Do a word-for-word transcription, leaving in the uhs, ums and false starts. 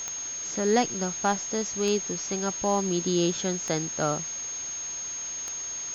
select the fastest way to Singapore Mediation Centre.